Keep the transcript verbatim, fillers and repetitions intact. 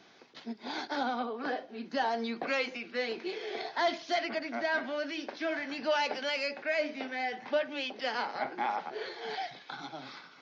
Oh, let me down, you crazy thing. I set a good example with these children. You go acting like a crazy man. Put me down.